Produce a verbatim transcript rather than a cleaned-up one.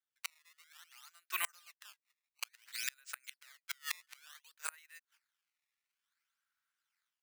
ನಾನಂತೂ ನೋಡಲ್ಲಪ್ಪ. ಹಿನ್ನೆಲೆ ಸಂಗೀತ ತುಂಬಾ ಭಯ ಆಗೋ ತರ ಇದೆ.